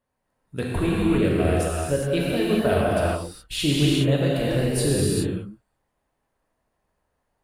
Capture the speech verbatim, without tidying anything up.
The Queen realized that if they rebelled, she would never get her too.